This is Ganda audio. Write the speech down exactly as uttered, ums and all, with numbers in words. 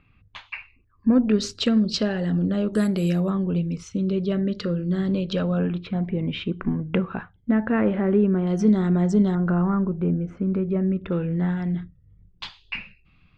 Modus Kyomukyala Munnayuganda eyawangula emisinde gya mita olunaana egya World Championship mu Doha. Nakai Halima yazina amazina ng'awangudde emisinde gya mita olunaana.